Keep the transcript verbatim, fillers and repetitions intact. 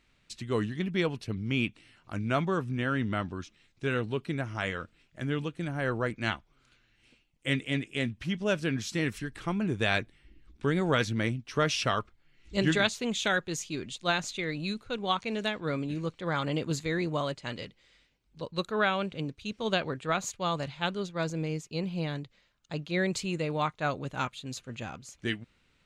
to go, you're going to be able to meet a number of N A R I members that are looking to hire, and they're looking to hire right now. And and and people have to understand, if you're coming to that, bring a resume, dress sharp. And you're, dressing sharp is huge. Last year, you could walk into that room and you looked around, and it was very well attended. Look around, and the people that were dressed well, that had those resumes in hand, I guarantee they walked out with options for jobs. They